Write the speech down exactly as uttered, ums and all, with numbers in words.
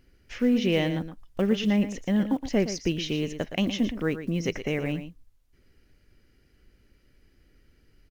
Phrygian originates in an octave species of ancient Greek music theory.